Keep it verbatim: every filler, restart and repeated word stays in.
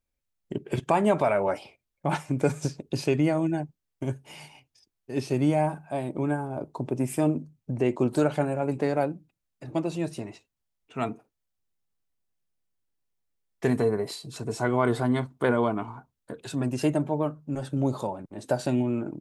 España o Paraguay. Entonces, sería una, sería eh, una competición de cultura general integral. ¿Cuántos años tienes, Rolando? Treinta y tres. Se te salgo varios años, pero bueno, es veintiséis tampoco no es muy joven. Estás en un,